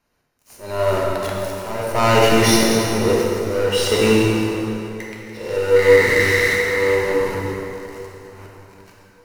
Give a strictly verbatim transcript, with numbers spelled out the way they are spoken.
And uh, I five Houston with our city.